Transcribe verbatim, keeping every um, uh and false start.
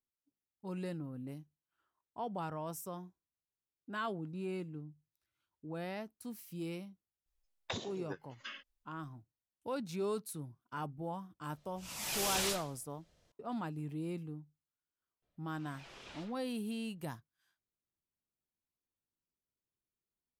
ole na ole ọ gbara ọsọ na-awụli elu wee tụfie ụyọkọ ahụ. O ji otu abụọ atọ tụgharịa ọzọ, ọ maliri elu mana o nweghị ihe ịga